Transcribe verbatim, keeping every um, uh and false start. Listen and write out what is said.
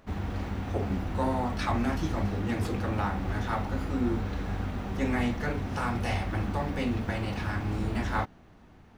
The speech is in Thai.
ผมก็ทำหน้าที่ของผมอย่างสุดกำลังนะครับก็คือยังไงก็ตามแต่มันต้องเป็นไปในทางนี้นะครับ